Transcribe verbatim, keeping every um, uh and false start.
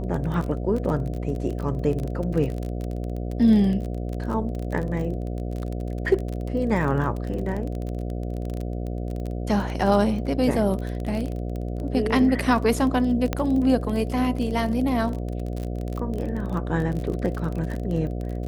tuần hoặc là cuối tuần thì chị còn tìm công việc. Ừ. Không, đằng này thích khi nào là học khi đấy. Trời ơi, thế bây Cả... giờ đấy, việc ăn việc học ấy, xong còn việc công việc của người ta thì làm thế nào? Có nghĩa là hoặc là làm chủ tịch hoặc là thất nghiệp.